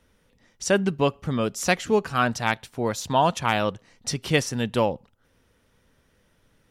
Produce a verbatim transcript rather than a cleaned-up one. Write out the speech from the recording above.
said the book promotes sexual contact for a small child to kiss an adult.